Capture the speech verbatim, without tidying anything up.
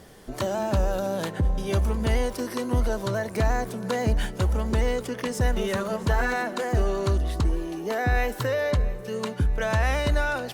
E eu prometo que nunca vou largar-te, bem. Eu prometo que sempre vou acordar todos os dias cedo pra em nós